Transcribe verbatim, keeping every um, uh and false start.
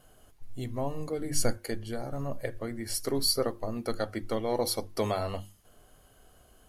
I Mongoli saccheggiarono e poi distrussero quanto capitò loro sotto mano.